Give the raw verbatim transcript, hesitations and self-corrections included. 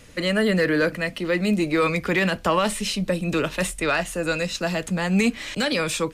Hogy én nagyon örülök neki, vagy mindig jó, amikor jön a tavasz, és így beindul a fesztivál szezon, és lehet menni. Nagyon sok